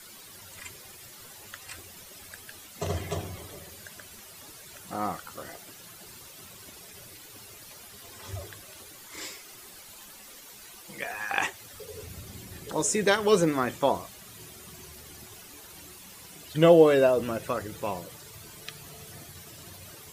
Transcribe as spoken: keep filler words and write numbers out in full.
Ah, crap. Ah. Well, see, that wasn't my fault. There's no way that was my fucking fault.